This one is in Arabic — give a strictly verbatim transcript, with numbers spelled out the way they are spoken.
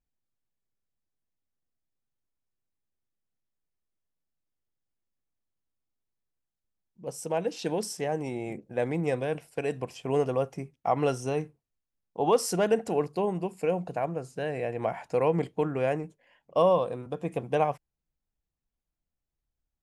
بس معلش بص، يعني لامين يامال في فرقة برشلونة دلوقتي عاملة ازاي؟ وبص بقى اللي انت قلتهم دول فرقهم كانت عاملة ازاي، يعني مع احترامي لكله يعني. اه امبابي كان بيلعب.